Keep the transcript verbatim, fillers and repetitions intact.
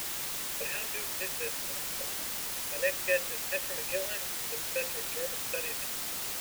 But how do is this? My next guest is Petra McGillen with the Professor of German Studies